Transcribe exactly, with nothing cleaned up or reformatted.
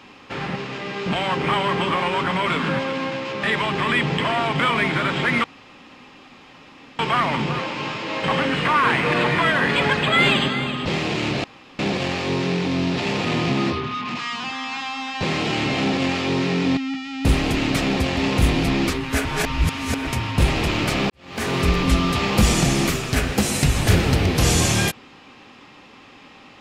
More powerful than a locomotive, able to leap tall buildings at a single bound. Up in the sky, it's a bird! It's a plane!